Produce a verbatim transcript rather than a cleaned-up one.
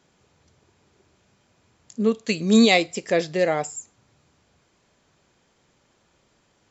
ну ты меняйте каждый раз